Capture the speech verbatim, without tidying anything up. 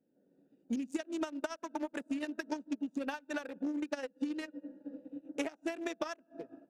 Iniciar mi mandato como presidente constitucional de la República de Chile es hacerme parte